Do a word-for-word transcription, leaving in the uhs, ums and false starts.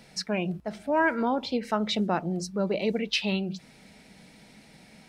screen. The four multi-function buttons will be able to change